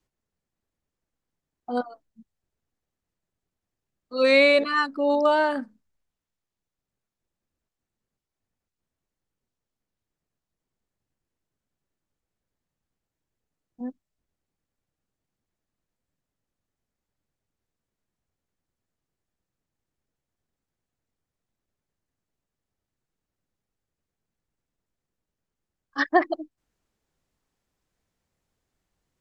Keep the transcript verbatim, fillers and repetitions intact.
เอออุ้ยน่ากลัว